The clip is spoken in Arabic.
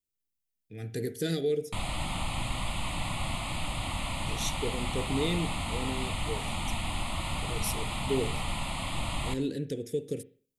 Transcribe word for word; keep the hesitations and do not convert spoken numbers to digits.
ما انت جبتها برضه. ماشي كده، انت اتنين وانا واحد. خلاص دور. هل انت بتفكر